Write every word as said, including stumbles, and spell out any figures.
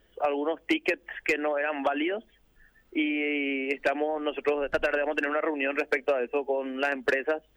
algunos tickets que no eran válidos y estamos nosotros esta tarde vamos a tener una reunión respecto a eso con las empresas